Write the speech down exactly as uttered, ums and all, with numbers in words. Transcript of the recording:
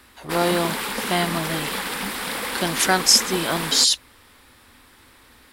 A royal family confronts the unspeakable